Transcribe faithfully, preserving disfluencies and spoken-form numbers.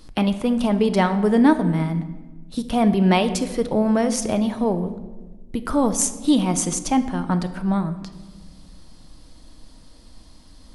Anything can be done with another man. He can be made to fit almost any hole, because he has his temper under command.